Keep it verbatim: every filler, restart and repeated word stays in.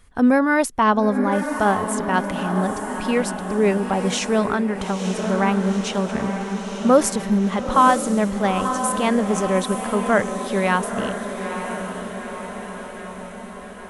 A murmurous babble of life buzzed about the hamlet, pierced through by the shrill undertones of the wrangling children, most of whom had paused in their play to scan the visitors with covert curiosity.